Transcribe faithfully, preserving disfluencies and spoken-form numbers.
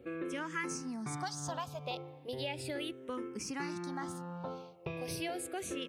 上半身を少し反らせて右足を一歩後ろへ引きます。腰を少し